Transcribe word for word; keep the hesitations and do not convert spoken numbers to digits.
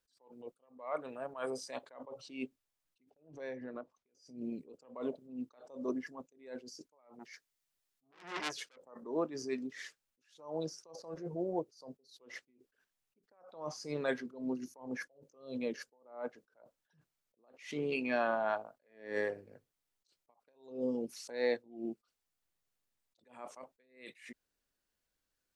fora o meu trabalho, né? Mas assim, acaba que, que converge, né? Porque assim, eu trabalho com catadores de materiais recicláveis. Esses catadores, eles são em situação de rua, que são pessoas que, que catam assim, né? Digamos, de forma espontânea, esporádica, latinha, é, papelão, ferro, garrafa pet,